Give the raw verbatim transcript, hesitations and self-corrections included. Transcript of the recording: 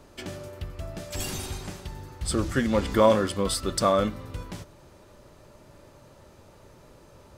So we're pretty much goners most of the time.